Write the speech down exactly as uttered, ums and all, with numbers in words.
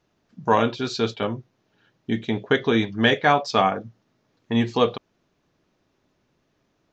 brought into the system. You can quickly make outside, and you flip